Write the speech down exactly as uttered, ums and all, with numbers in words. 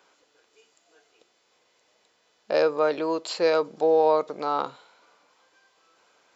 эволюция борна